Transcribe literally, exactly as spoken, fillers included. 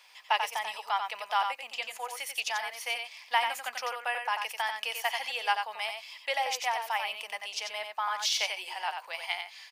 पाकिस्तानी हुकाम के मुताबिक इंडियन फोर्सेस की जानिब से लाइन ऑफ कंट्रोल पर पाकिस्तान के सरहदी इलाकों में बिला इश्तियाल फायरिंग के नतीजे में पाँच शहरी हलाक हुए हैं।